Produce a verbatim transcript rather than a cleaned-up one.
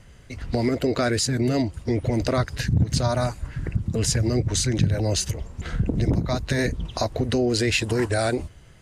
În momentul în care semnăm un contract cu țara, îl semnăm cu sângele nostru. Din păcate, acum douăzeci și doi de ani,